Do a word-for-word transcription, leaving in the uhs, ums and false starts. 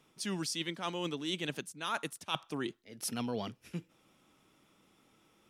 two receiving combo in the league, and if it's not, it's top three. It's number one.